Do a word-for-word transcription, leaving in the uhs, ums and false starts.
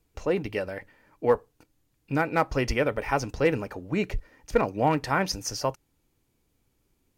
played together, or not not played together, but hasn't played in like a week. It's been a long time since the Celtics.